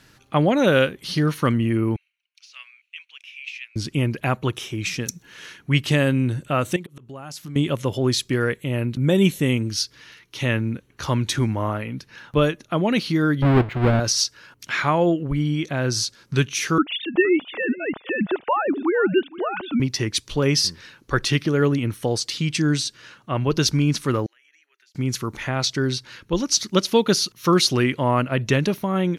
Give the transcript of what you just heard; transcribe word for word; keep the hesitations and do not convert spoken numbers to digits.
I want to hear from you some implications and application. We can uh, think of the blasphemy of the Holy Spirit, and many things can come to mind. But I want to hear you address how we as the church today can identify where this blasphemy takes place, mm. particularly in false teachers, um, what this means for the laity, what this means for pastors. But let's let's focus firstly on identifying